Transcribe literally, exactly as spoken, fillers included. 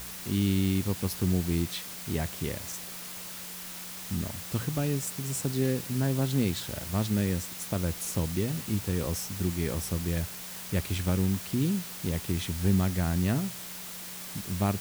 i po prostu mówić jak jest. No, to chyba jest w zasadzie najważniejsze. Ważne jest stawiać sobie i tej os- drugiej osobie jakieś warunki, jakieś wymagania. Warto